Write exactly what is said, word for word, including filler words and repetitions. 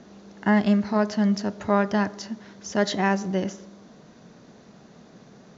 an important product such as this.